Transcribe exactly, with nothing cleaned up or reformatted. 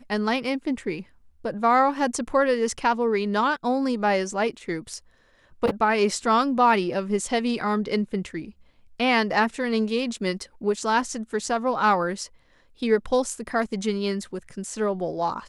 and light infantry, but Varro had supported his cavalry not only by his light troops, but by a strong body of his heavy armed infantry, and after an engagement which lasted for several hours, he repulsed the Carthaginians with considerable loss.